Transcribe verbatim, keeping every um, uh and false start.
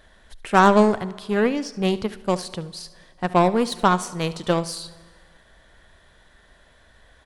Travel and curious native customs have always fascinated us.